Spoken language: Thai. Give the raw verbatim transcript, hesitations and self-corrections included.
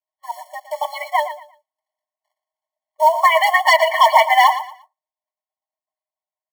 จะมานิดนึงรู้ไหมเรื่องนั้นกลายเป็นข่าวใหญ่ไปแล้ว